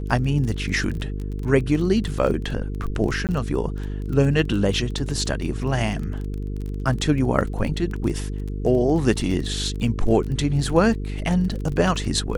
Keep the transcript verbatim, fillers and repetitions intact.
I mean that you should regularly devote a proportion of your learned leisure to the study of Lamb, until you are acquainted with all that is important in his work and about his work.